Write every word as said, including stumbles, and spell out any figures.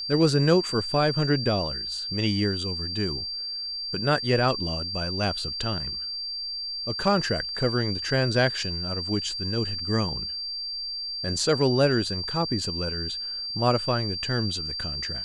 There was a note for five hundred dollars, many years overdue, but not yet outlawed by lapse of time. A contract covering the transaction out of which the note had grown, and several letters and copies of letters modifying the terms of the contract.